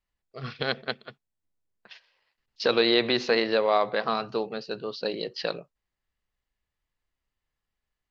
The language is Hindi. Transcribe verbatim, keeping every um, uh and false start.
चलो ये भी सही जवाब है, हाँ दो में से दो सही है, चलो।